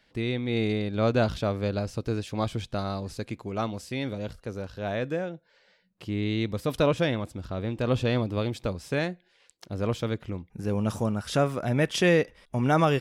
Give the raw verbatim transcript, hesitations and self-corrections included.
תהי מ... לא יודע עכשיו לעשות איזשהו משהו שאתה עושה כי כולם עושים, וללכת כזה אחרי העדר, כי בסוף אתה לא שווה עם עצמך, ואם אתה לא שווה עם הדברים שאתה עושה, אז זה לא שווה כלום. זהו נכון. עכשיו, האמת שאומנם